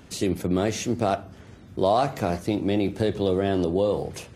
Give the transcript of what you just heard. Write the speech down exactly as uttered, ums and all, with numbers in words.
This information, but like I think many people around the world,